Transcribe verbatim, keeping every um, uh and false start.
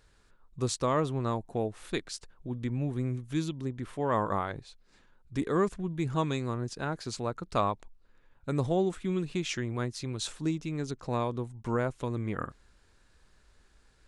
The stars we now call fixed would be moving visibly before our eyes. The Earth would be humming on its axis like a top, and the whole of human history might seem as fleeting as a cloud of breath on a mirror.